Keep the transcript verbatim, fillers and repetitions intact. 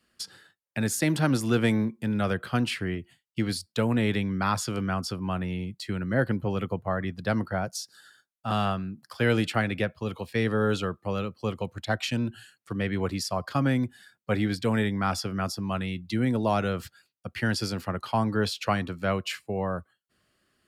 And at the same time as living in another country, he was donating massive amounts of money to an American political party, the Democrats, um, clearly trying to get political favors or polit- political protection for maybe what he saw coming. But he was donating massive amounts of money, doing a lot of appearances in front of Congress, trying to vouch for